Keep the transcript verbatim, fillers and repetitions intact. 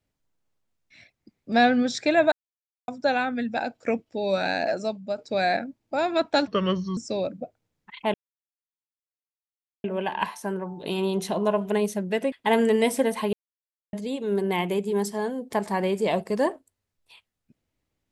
ما المشكلة بقى، افضل اعمل بقى كروب واظبط و... وبطلت انزل صور بقى. حلو، لا احسن، رب يعني ان شاء الله ربنا يثبتك. انا من الناس اللي اتحجبت بدري، من اعدادي مثلا تالتة اعدادي او كده.